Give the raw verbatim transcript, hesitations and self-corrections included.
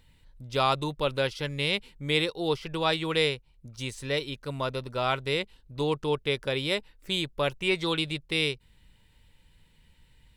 जादू प्रदर्शन ने मेरे होश डुआई ओड़े जिसलै इक मददगार दे दो टोटे करियै फ्ही परतियै जोड़ी दित्ते।